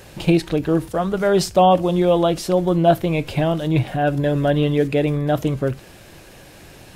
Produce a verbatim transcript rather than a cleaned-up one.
case clicker from the very start when you're like silver nothing account and you have no money and you're getting nothing for